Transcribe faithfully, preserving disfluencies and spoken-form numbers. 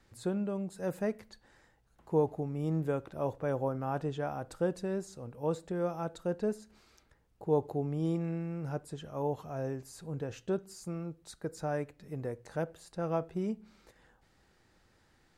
Entzündungseffekt. Curcumin wirkt auch bei rheumatischer Arthritis und Osteoarthritis. Curcumin hat sich auch als unterstützend gezeigt in der Krebstherapie.